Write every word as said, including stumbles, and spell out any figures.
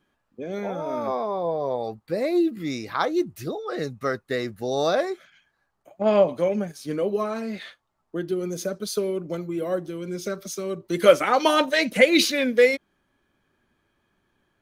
Yeah. Oh, baby. How you doing, birthday boy? Oh, Gomez, you know why we're doing this episode when we are doing this episode? Because I'm on vacation, baby.